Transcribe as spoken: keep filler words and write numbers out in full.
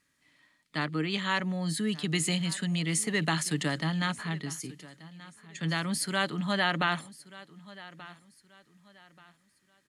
درباره هر موضوعی که به ذهنتون میرسه به بحث و جدل نپردازید. چون در اون صورت اونها در برخورد